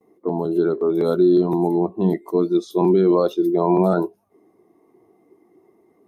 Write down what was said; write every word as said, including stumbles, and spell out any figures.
Umugirekazi bari mu nkiko zisumbuye bashyizwe mu myanya